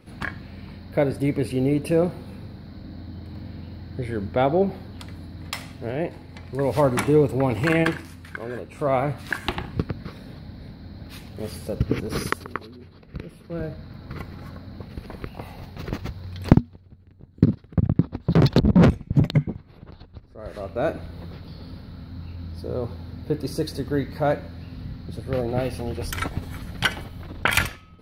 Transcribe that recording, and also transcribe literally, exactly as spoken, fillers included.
Cut as deep as you need to. Here's your bevel. All right, a little hard to do with one hand. I'm gonna try. Let's set this this way. Sorry about that. So fifty-six degree cut, which is really nice, and you just